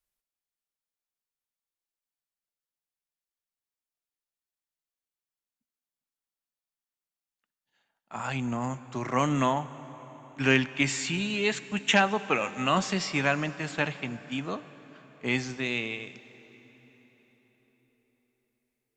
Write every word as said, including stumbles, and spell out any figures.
Ay, no, turrón no. Lo el que sí he escuchado, pero no sé si realmente es argentino, es de